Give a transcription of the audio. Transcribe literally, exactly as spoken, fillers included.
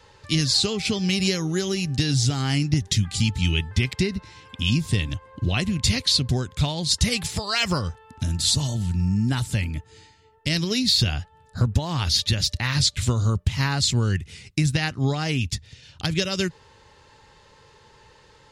Is social media really designed to keep you addicted? Ethan, why do tech support calls take forever and solve nothing? And Lisa, her boss just asked for her password. Is that right? I've got other